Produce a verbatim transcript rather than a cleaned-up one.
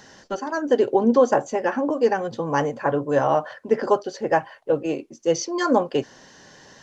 또 사람들이 온도 자체가 한국이랑은 좀 많이 다르고요. 근데 그것도 제가 여기 이제 십 년 넘게